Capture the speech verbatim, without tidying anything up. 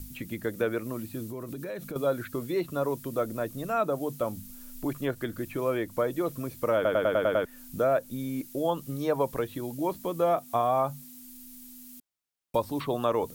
Когда вернулись из города Гай, сказали, что весь народ туда гнать не надо, вот там пусть несколько человек пойдет, мы справимся. Да, и он не вопросил Господа, а послушал народ.